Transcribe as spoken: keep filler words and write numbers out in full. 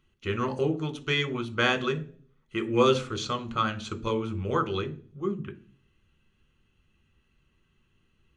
General Oglesby was badly, it was for some time supposed mortally, wounded.